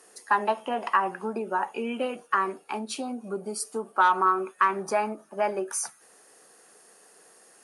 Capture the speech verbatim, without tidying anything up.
conducted at Gudiva yielded an ancient Buddhist stupa, mount and Jain relics.